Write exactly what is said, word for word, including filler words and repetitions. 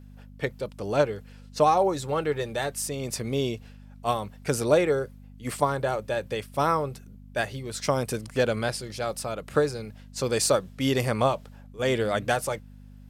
picked up the letter. So I always wondered in that scene to me, um, because later you find out that they found that he was trying to get a message outside of prison, so they start beating him up later. Like that's like